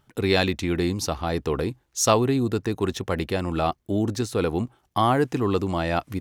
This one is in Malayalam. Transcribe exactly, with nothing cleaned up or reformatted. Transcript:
റിയാലിറ്റിയുടെയും സഹായത്തോടെ സൗരയൂഥത്തെക്കുറിച്ച് പഠിക്കാനുള്ള ഊർജ്ജസ്വലവും ആഴത്തിലുള്ളതുമായ